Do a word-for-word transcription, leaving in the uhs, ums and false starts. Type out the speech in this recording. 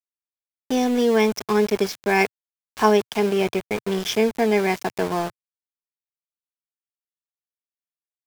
Naomi went on to describe how it can be a different nation from the rest of the world.